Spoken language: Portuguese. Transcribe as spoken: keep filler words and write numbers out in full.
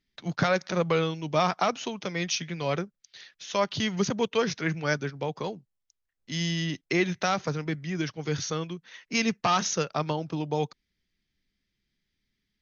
o cara que tá trabalhando no bar absolutamente ignora. Só que você botou as três moedas no balcão e ele tá fazendo bebidas, conversando, e ele passa a mão pelo balcão